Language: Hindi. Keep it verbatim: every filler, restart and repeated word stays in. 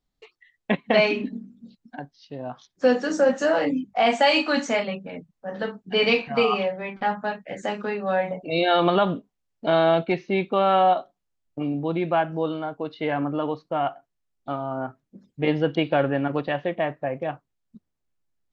नहीं। अच्छा। सोचो सोचो, ऐसा ही कुछ है लेकिन मतलब डायरेक्ट अच्छा, नहीं है बेटा, पर ऐसा कोई वर्ड है। नहीं अ, मतलब अ, किसी को बुरी बात बोलना कुछ, या मतलब उसका अ, बेइज्जती कर देना कुछ ऐसे टाइप का है क्या?